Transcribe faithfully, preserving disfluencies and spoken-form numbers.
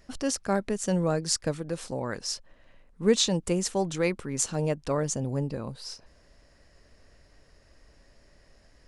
Softest carpets and rugs covered the floors. Rich and tasteful draperies hung at doors and windows.